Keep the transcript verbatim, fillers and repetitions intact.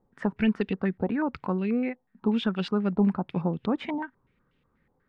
Це, в принципі, той період, коли дуже важлива думка твого оточення,